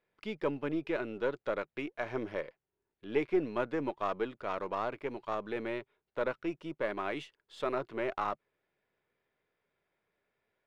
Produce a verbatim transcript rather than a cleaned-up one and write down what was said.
کی کمپنی کے اندر ترقی اہم ہے، لیکن مد مقابل کاروبار کے مقابلے میں ترقی کی پیمائش صنعت میں آپ